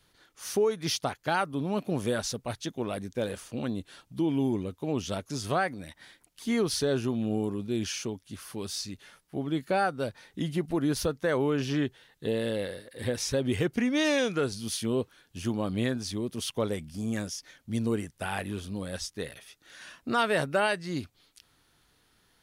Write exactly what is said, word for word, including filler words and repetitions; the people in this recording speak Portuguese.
foi destacado numa conversa particular de telefone do Lula com o Jacques Wagner, que o Sérgio Moro deixou que fosse publicada e que, por isso, até hoje é, recebe reprimendas do senhor Gilmar Mendes e outros coleguinhas minoritários no S T F. Na verdade,